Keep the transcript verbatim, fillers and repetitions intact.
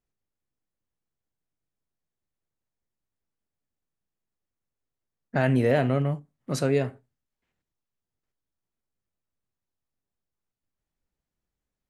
Ah, ni idea, no, no, no sabía.